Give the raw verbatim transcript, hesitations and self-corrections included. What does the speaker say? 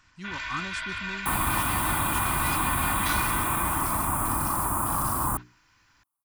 You were honest with me?